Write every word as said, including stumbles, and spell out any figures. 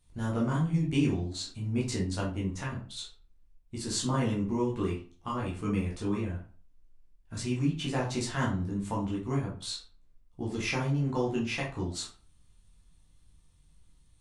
Now the man who deals in mittens and in taps is a smiling broadly, eye from ear to ear, as he reaches out his hand and fondly grabs all the shining golden shekels